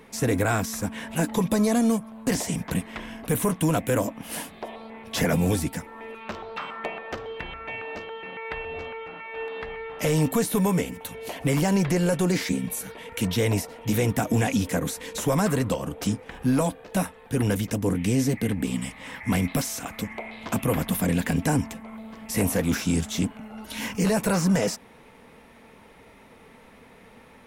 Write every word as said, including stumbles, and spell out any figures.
essere grassa, la accompagneranno per sempre. Per fortuna però c'è la musica. È in questo momento, negli anni dell'adolescenza, che Janice diventa una Icarus. Sua madre Dorothy lotta per una vita borghese per bene, ma in passato ha provato a fare la cantante, senza riuscirci, e le ha trasmesso